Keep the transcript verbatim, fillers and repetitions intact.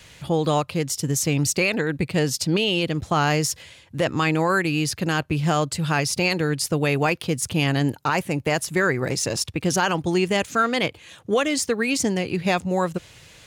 hold all kids to the same standard, because to me it implies that minorities cannot be held to high standards the way white kids can. And I think that's very racist, because I don't believe that for a minute. What is the reason that you have more of the